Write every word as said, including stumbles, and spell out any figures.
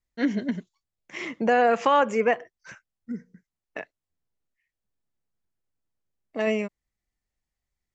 ده فاضي بقى. ايوه.